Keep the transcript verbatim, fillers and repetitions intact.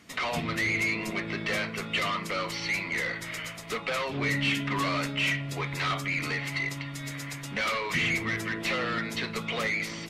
Culminating with the death of John Bell Senior, the Bell Witch grudge would not be lifted. No, she would return to the place